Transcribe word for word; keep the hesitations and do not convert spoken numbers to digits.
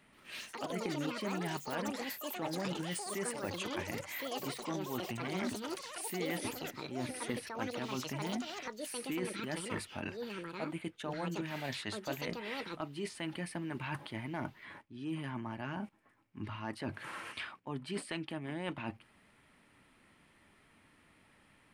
देखिए नीचे में यहाँ पर कॉमन जो है शेष पड़ चुका है, जिसको हम बोलते हैं शेष या शेषफल। क्या बोलते हैं? शेष या शेषफल। अब देखिए चौवन जो है हमारा शेषफल है। अब जिस संख्या से हमने भाग किया है ना, ये है हमारा भाजक, और जिस संख्या में भाग